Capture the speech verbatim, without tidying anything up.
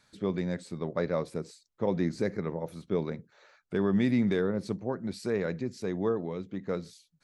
building next to the White House. That's called the Executive Office Building. They were meeting there, and it's important to say, I did say where it was because